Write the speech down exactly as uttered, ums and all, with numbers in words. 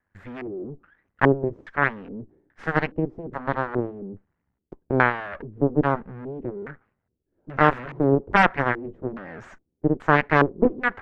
view on the screen so that it gives you the little uh, video meter of the popular YouTubers. It's like a video